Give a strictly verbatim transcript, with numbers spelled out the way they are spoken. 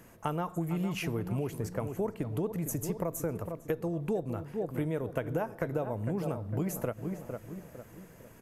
Она увеличивает мощность комфорки до тридцати процентов. Это удобно, к примеру, тогда, когда вам нужно быстро.